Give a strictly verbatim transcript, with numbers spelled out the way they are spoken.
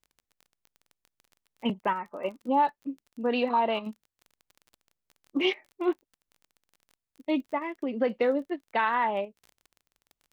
Exactly. Yep. What are you hiding? Exactly. Like, there was this guy